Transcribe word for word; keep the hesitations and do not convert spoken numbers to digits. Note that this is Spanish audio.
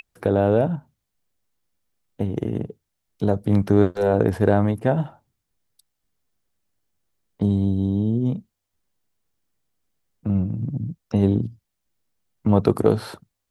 escalada, eh, la pintura de cerámica y mm, el motocross.